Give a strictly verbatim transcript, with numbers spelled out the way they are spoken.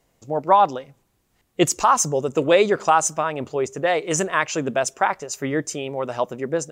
more broadly. It's possible that the way you're classifying employees today isn't actually the best practice for your team or the health of your business.